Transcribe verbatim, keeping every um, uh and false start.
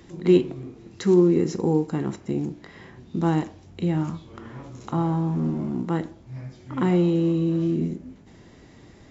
late two years old kind of thing, but ya um but I